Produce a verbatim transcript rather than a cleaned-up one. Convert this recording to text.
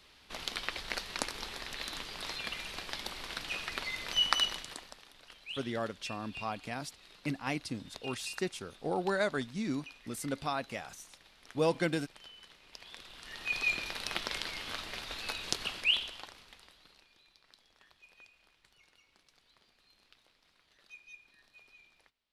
For the Art of Charm podcast in iTunes or Stitcher or wherever you listen to podcasts. Welcome to the...